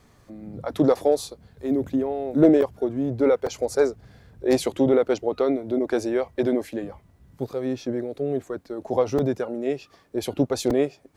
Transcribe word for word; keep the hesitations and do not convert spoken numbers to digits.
à toute la France et nos clients le meilleur produit de la pêche française et surtout de la pêche bretonne, de nos caseilleurs et de nos fileyeurs. Pour travailler chez Béganton, il faut être courageux, déterminé et surtout passionné.